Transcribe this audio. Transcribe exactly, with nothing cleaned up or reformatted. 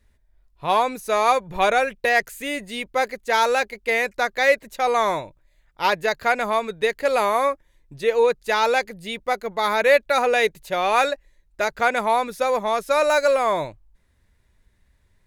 हमसभ भरल टैक्सी जीपक चालककेँ तकैत छलहुँ आ जखन हम देखलहुँ जे ओ चालक जीपक बाहरे टहलैत छल तखन हमसभ हँसऽ लगलहुँ।